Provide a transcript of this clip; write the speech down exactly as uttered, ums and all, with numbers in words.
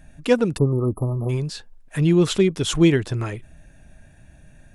Give them to me, Lieutenant Haynes, and you will sleep the sweeter tonight.